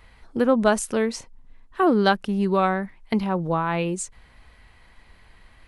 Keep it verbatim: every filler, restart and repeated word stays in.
Little bustlers, how lucky you are, and how wise.